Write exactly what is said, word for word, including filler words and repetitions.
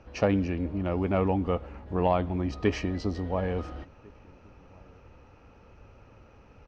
changing. You know, we're no longer relying on these dishes as a way of